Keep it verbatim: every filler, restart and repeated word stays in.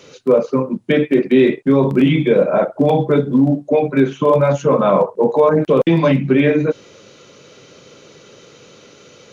situação do P T B, que obriga a compra do compressor nacional. Ocorre só em uma empresa